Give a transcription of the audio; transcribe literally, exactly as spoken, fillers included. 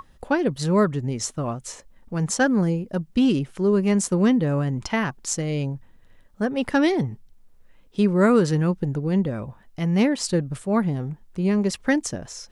quite absorbed in these thoughts, when suddenly a bee flew against the window and tapped, saying, "Let me come in." He rose and opened the window, and there stood before him the youngest princess,